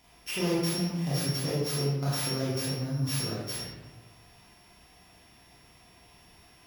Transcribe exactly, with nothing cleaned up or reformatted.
floating, hesitating, oscillating and floating.